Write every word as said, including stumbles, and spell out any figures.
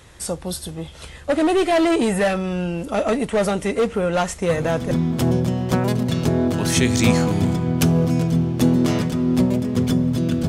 supposed to be. Okay, medically is um it was until April last year that od všech hříchů